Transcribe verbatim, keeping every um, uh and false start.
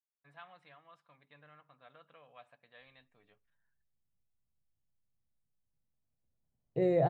Pensamos si íbamos compitiendo el uno contra el otro o hasta que ya viene el tuyo. Eh,